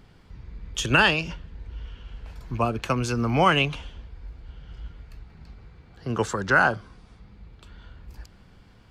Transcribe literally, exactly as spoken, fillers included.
Tonight, Bobby comes in the morning and go for a drive.